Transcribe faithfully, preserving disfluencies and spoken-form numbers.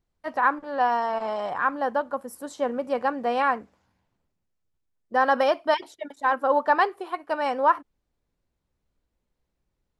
كانت عاملة عاملة ضجة في السوشيال ميديا جامدة يعني. ده انا بقيت بقيتش مش عارفة. وكمان في حاجة كمان واحدة.